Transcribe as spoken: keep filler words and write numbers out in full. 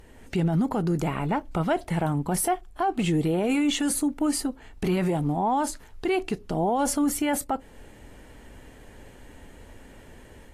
Piemenuko dūdelę pavartė rankose, apžiūrėjo iš visų pusių, prie vienos, prie kitos ausies pak...